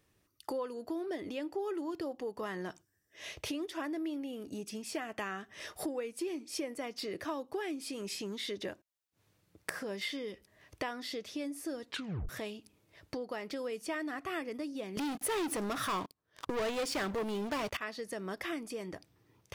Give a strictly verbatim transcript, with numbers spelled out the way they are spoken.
锅炉工们连锅炉都不管了，停船的命令已经下达，护卫舰现在只靠惯性行驶着。可是当时天色黢黑，不管这位加拿大人的眼力再怎么好，我也想不明白他是怎么看见的。